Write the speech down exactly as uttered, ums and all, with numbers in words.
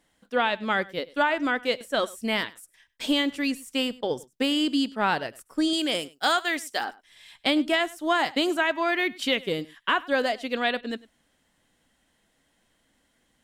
Thrive Market. Thrive Market sells snacks, pantry staples, baby products, cleaning, other stuff. And guess what? Things I've ordered, chicken. I throw that chicken right up in the